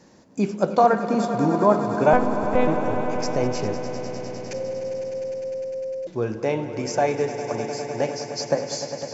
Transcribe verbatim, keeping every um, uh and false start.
If authorities do not grant an extension, will then decide on its next steps.